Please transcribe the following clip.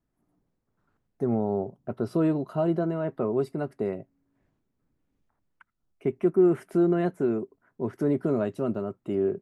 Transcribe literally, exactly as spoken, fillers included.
でも、やっぱりそういう変わり種はやっぱり美味しくなくて、結局普通のやつを普通に食うのが一番だなっていう